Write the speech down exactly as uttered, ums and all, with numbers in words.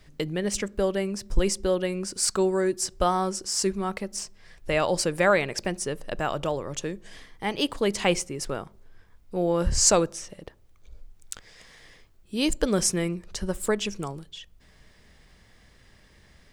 Administrative buildings, police buildings, school routes, bars, supermarkets. They are also very inexpensive, about a dollar or two, and equally tasty as well. Or so it's said. You've been listening to The Fridge of Knowledge.